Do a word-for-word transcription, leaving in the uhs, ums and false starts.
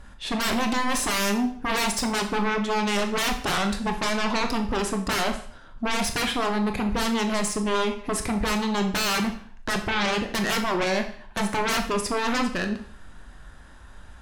Should not you do the same, who rest to make the whole journey of life down to the final halting place of death, more especially when the companion has to be his companion in bed, at board, and everywhere, as the wife is to her husband?